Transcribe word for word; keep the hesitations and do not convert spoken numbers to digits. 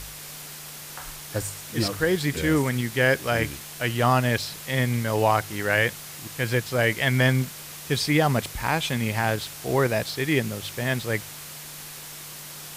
That's, it's know, crazy too yeah. when you get like a Giannis in Milwaukee, right? Because it's like, and then to see how much passion he has for that city and those fans, like